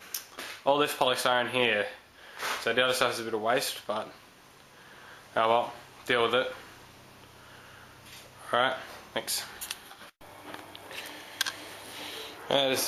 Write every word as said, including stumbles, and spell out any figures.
all this polystyrene here. So the other stuff is a bit of waste, but oh well, deal with it. Alright, thanks. Uh, this